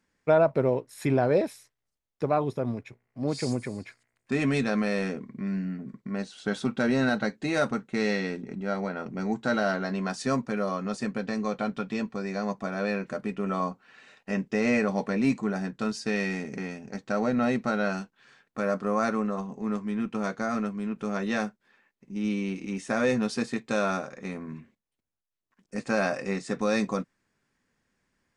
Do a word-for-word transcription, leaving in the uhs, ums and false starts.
rara, pero si la ves, te va a gustar mucho, mucho, mucho, mucho. Sí, mira, me, mm, me resulta bien atractiva porque yo, bueno, me gusta la, la animación, pero no siempre tengo tanto tiempo, digamos, para ver capítulos enteros o películas. Entonces, eh, está bueno ahí para, para probar unos, unos minutos acá, unos minutos allá. Y, y sabes, no sé si esta, em, esta eh, se puede encontrar.